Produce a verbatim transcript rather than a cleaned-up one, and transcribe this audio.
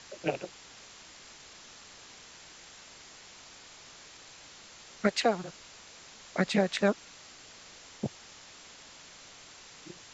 अच्छा अच्छा अच्छा।